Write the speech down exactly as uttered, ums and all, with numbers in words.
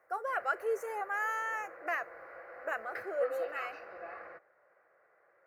ก็แบบว่าคลีเช่มากแบบแบบเมื่อคืนใช่ไหม